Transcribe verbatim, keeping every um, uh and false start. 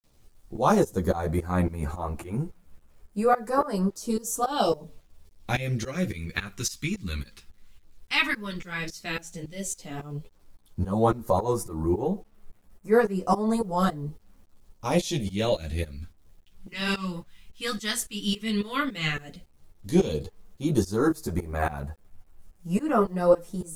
Why is the guy behind me honking? You are going too slow. I am driving at the speed limit. Everyone drives fast in this town. No one follows the rule? You're the only one. I should yell at him. No, he'll just be even more mad. Good. He deserves to be mad. You don't know if he's